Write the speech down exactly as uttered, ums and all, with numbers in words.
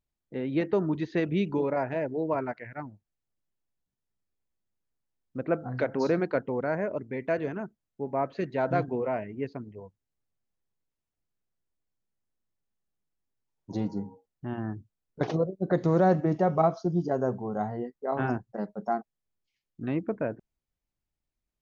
ये तो मुझसे भी गोरा है, वो वाला कह रहा हूँ। मतलब कटोरे में अच्छा। कटोरा है और बेटा जो है ना, वो बाप से ज्यादा हम्म, गोरा है, ये समझो। जी जी। हाँ। कटोरे में कटोरा है, बेटा बाप से भी ज्यादा गोरा है, ये क्या हो हाँ। सकता है, पता नहीं। नहीं पता है।